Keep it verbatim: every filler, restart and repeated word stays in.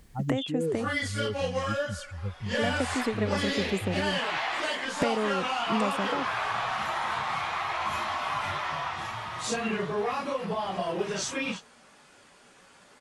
De hecho, este, la Chucky siempre va a ser su pizzería, pero no cerró. Senator Barack Obama with a speech.